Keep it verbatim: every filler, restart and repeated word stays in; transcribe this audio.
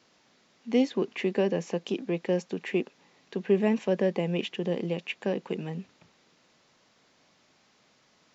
this would trigger the circuit breakers to trip to prevent further damage to the electrical equipment